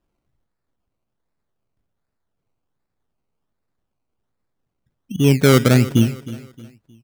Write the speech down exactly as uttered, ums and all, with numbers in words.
Y en todo tranqui.